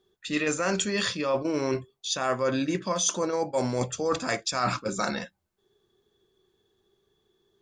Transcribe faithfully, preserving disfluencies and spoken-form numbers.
پیرزن توی خیابون شلوار لیپاش کنه و با موتور تک چرخ بزنه.